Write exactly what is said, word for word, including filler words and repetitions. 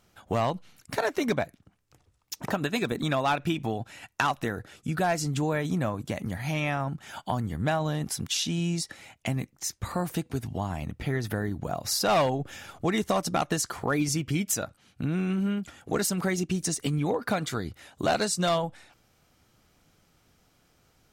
Well, kind of think about it. Come to think of it, you know, a lot of people out there, you guys enjoy, you know, getting your ham on your melon, some cheese, and it's perfect with wine. It pairs very well. So what are your thoughts about this crazy pizza? Mm-hmm. What are some crazy pizzas in your country? Let us know.